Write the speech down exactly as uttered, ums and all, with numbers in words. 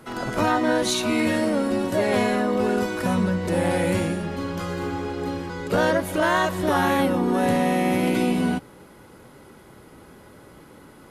I promise you there will come a day, butterfly fly away.